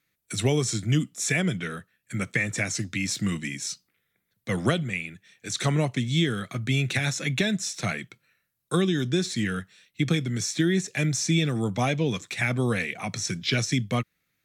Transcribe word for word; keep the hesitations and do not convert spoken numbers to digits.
as well as his Newt Scamander in the Fantastic Beasts movies. But Redmayne is coming off a year of being cast against type. Earlier this year, he played the mysterious M C in a revival of Cabaret opposite Jessie Buckley.